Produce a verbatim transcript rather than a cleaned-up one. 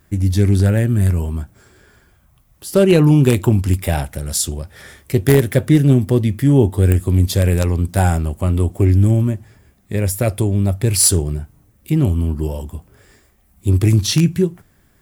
e di Gerusalemme e Roma. Storia lunga e complicata la sua, che per capirne un po' di più occorre cominciare da lontano, quando quel nome era stato una persona e non un luogo. In principio